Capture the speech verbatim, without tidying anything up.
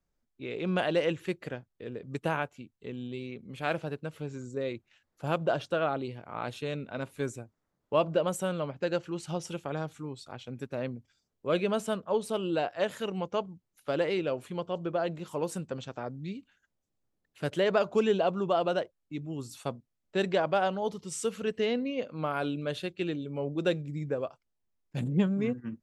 يا اما الاقي الفكره ال- بتاعتي اللي مش عارف هتتنفذ ازاي، فهبدا اشتغل عليها عشان انفذها. وابدا مثلا لو محتاجه فلوس هصرف عليها فلوس عشان تتعمل. واجي مثلا اوصل لاخر مطب، فلاقي لو في مطب بقى جه خلاص انت مش هتعديه، فتلاقي بقى كل اللي قبله بقى بدأ يبوظ، فبترجع بقى نقطة الصفر تاني مع المشاكل اللي موجودة الجديدة بقى. فاهمني؟ مم.